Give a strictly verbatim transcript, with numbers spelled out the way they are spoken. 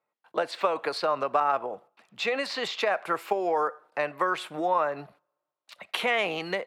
Let's focus on the Bible. Genesis chapter four and verse one, Cain